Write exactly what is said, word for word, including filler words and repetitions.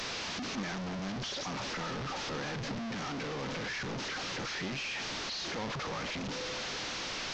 Mere moments after arriving the underwater shoot, the fish stopped working.